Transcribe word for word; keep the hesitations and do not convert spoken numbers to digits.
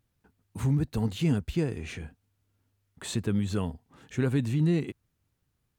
Vous me tendiez un piège. Que c'est amusant, je l'avais deviné.